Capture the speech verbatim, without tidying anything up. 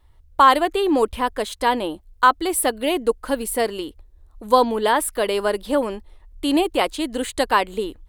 पार्वती मोठ्या कष्टाने आपले सगळे दुःख विसरली व मुलास कडेवर घेऊन तिने त्याची दृष्ट काढली.